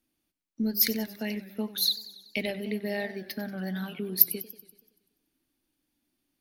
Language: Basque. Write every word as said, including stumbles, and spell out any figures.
Mozilla Firefox erabili behar ditudan ordenagailu guztietan.